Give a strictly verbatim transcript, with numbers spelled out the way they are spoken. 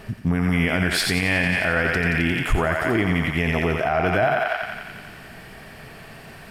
when we understand our identity correctly and we begin to live out of that,